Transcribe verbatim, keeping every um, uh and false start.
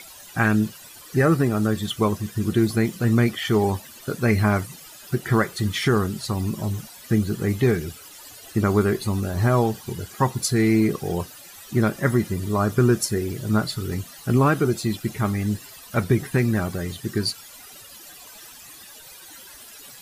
And the other thing I notice wealthy people do is they, they make sure that they have the correct insurance on, on things that they do. You know, whether it's on their health or their property or, you know, everything, liability and that sort of thing. And liability is becoming a big thing nowadays because